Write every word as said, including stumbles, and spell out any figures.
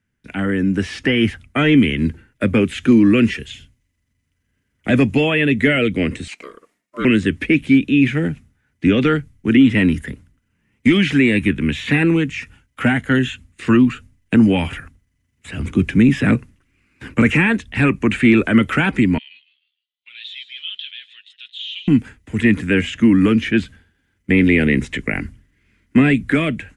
are in the state I'm in about school lunches. I have a boy and a girl going to school. One is a picky eater, the other would eat anything. Usually I give them a sandwich, crackers, fruit and water. Sounds good to me, Sal. But I can't help but feel I'm a crappy mom when I see the amount of efforts that some put into their school lunches, mainly on Instagram. My God,